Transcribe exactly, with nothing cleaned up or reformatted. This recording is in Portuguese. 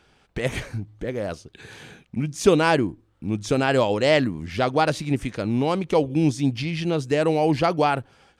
Pega, pega essa. No dicionário, no dicionário Aurélio, jaguara significa nome que alguns indígenas deram ao jaguar,